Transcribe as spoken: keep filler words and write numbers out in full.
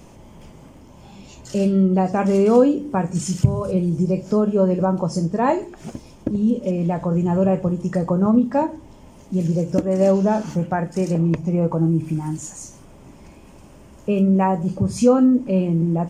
En la tarde de hoy participó el directorio del Banco Central y eh, la coordinadora de política económica y el director de deuda de parte del Ministerio de Economía y Finanzas. En la discusión en la